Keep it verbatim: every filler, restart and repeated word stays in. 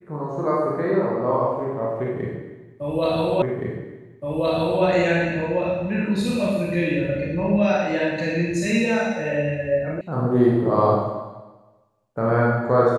من أصول أفريقية ولا هو أفريقي أفريقي؟ هو هو أفريقي. هو هو يعني هو من أصول أفريقية، لكن هو يعني كجنسية آه، أمريكي. أمريكي، أه. تمام، كويس.